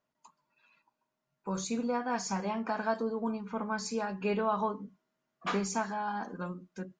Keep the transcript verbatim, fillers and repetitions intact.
Posiblea da sarean kargatu dugun informazioa geroago desagertzea?